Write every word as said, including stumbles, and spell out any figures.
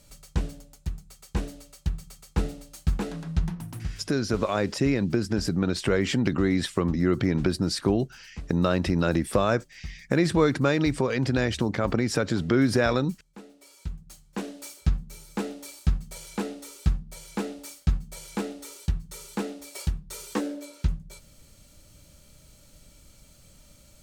Masters of I T and Business Administration degrees from European Business School in nineteen ninety-five, and he's worked mainly for international companies such as Booz Allen,